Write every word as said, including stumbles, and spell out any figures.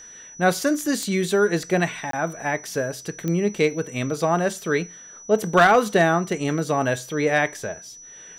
Now, since this user is going to have access to communicate with Amazon S three, let's browse down to Amazon S three Access.